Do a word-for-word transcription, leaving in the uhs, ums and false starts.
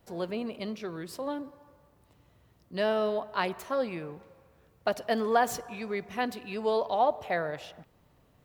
living in Jerusalem? No, I tell you, but unless you repent, you will all perish.